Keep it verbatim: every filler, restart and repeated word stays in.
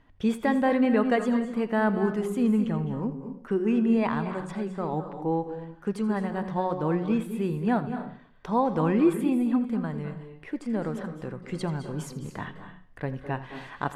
비슷한 발음의 몇 가지 형태가 모두 쓰이는 경우 그 의미에 아무런 차이가 없고 그 중 하나가 더 널리 쓰이면 더 널리 쓰이는 형태만을 표준어로 삼도록 규정하고 있습니다. 그러니까